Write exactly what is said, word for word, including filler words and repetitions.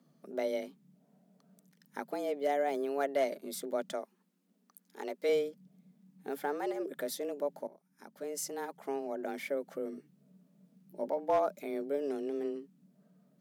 beye akwanya biara nyi wada nsuboto anepe mframa na mrikasu ni boko akwansina akron wodonhwe okrom obobo enwebere nonum